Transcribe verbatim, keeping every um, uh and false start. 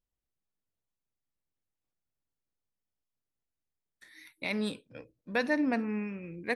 يعني بدل ما